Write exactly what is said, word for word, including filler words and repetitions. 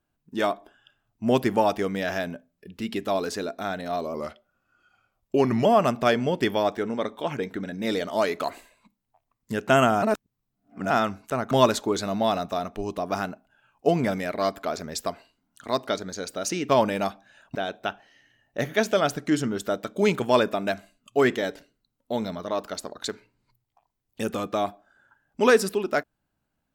Ja motivaatiomiehen digitaaliselle äänialalle on maanantai motivaatio numero kaksikymmentäneljä aika. Ja tänään, tänään, tänään maaliskuisena maanantaina puhutaan vähän ongelmien ratkaisemista, ratkaisemisesta ja siitä kauniina, että ehkä käsitellään sitä kysymystä, että kuinka valita ne oikeat ongelmat ratkaistavaksi. Ja tuota, mulle itse asiassa tuli tää